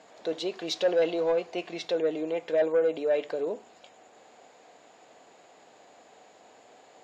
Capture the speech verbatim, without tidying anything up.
તો જે crystal value હોય તે ક્રિસ્ટલ વેલ્યુને ટ્વેલ્વ વડે ડિવાઈડ કરવું.